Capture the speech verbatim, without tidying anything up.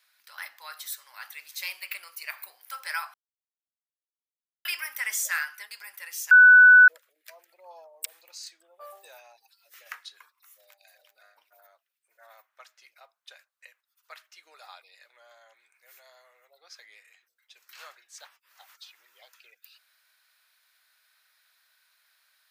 E poi ci sono altre vicende che non ti racconto, però un libro interessante, un libro interessante. Lo andrò, lo andrò sicuramente a, a leggere. È una, una, una parti, cioè, è particolare, è una, è una, una cosa che, cioè, bisogna pensarci, quindi anche